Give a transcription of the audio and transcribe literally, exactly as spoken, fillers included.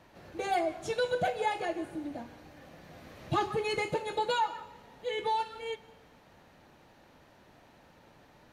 네, 지금부터 이야기하겠습니다. 박정희 대통령 보고 일본